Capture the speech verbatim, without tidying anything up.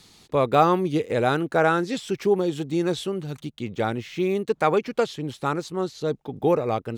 پٲغام یہِ اعلان کران زِ سُہ چھُ معیز الدینٕ سُنٛد حٔقیٖقی جانشین تہٕ تَوَے چھُ تس ہندوستانس منٛز سٲبقہٕ غور علاقن